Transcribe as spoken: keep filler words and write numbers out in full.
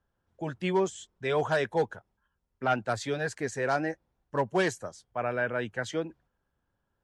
cultivos de hoja de coca, plantaciones que serán propuestas para la erradicación